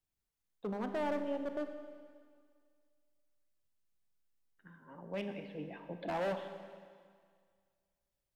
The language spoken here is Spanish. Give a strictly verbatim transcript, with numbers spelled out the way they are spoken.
¿Tu mamá te va a dar un millón de pesos? Ah, bueno, eso ya es otra voz.